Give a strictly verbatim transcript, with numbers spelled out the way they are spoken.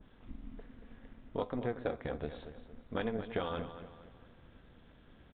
Welcome to Excel Campus. My name is John.